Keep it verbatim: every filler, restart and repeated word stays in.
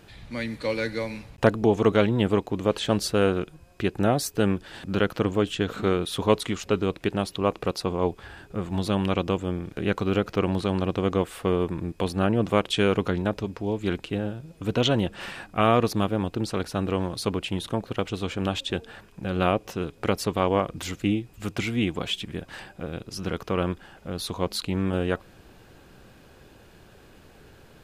moim kolegom. Tak było w Rogalinie w roku dwa tysiące piętnastym. Dyrektor Wojciech Suchocki już wtedy od piętnastu lat pracował w Muzeum Narodowym, jako dyrektor Muzeum Narodowego w Poznaniu. Otwarcie Rogalina to było wielkie wydarzenie. A rozmawiam o tym z Aleksandrą Sobocińską, która przez osiemnaście lat pracowała drzwi w drzwi właściwie z dyrektorem Suchockim. Jak